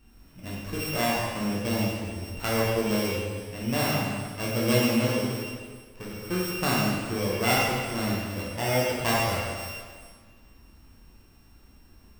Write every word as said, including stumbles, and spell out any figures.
and pushed off from the dome with powerful load, and now, like a locomotive, for the first time threw a rapid slant to all Cossacks.